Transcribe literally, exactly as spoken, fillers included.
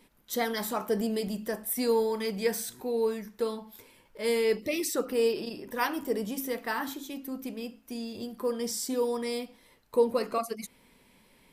c'è una sorta di meditazione, di ascolto. Eh, penso che i- tramite registri akashici tu ti metti in connessione con qualcosa di